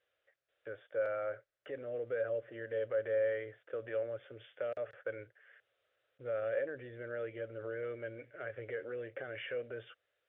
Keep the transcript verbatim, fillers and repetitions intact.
just uh, getting a little bit healthier day by day, still dealing with some stuff, and the energy's been really good in the room, and I think it really kind of showed this